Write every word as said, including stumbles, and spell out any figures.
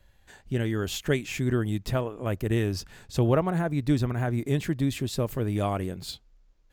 you know, you're a straight shooter and you tell it like it is. So what I'm going to have you do is I'm going to have you introduce yourself for the audience.